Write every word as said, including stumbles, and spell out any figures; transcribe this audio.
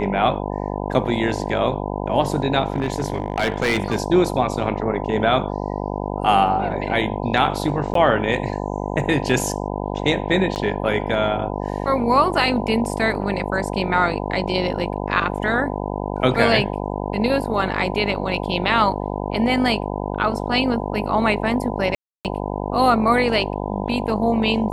came out a couple of years ago. I also did not finish this one. I played this newest Monster Hunter when it came out. Uh, I'm not super far in it. It just can't finish it. Like uh, for Worlds, I didn't start when it first came out. I did it like after. Okay. For like the newest one, I did it when it came out, and then like I was playing with like all my friends who played it. Like, oh, I'm already like beat the whole main